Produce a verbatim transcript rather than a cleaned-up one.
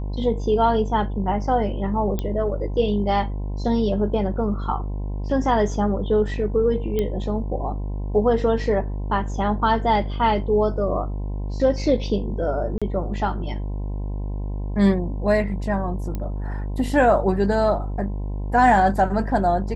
就是提高一下品牌效应，然后我觉得我的店应该生意也会变得更好。剩下的钱我就是规规矩矩的生活，不会说是把钱花在太多的奢侈品的那种上面。嗯，我也是这样子的，就是我觉得，呃，当然了，咱们可能这